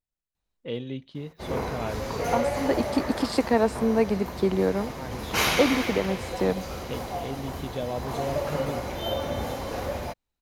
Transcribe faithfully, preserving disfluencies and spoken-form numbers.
elli iki son kararım mı? Aslında iki, iki şık arasında gidip geliyorum. Hangi şıkkı? elli iki demek istiyorum. Peki elli iki cevabınız olarak kabul.